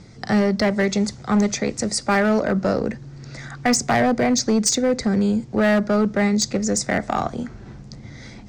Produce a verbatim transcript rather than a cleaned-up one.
a divergence on the traits of spiral or bode. Our spiral branch leads to Rotoni, where our bode branch gives us Farfalle.